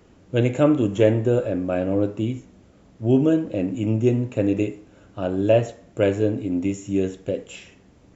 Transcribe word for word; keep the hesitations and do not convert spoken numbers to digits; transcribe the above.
When it comes to gender and minorities, women and Indian candidates are less present in this year's batch.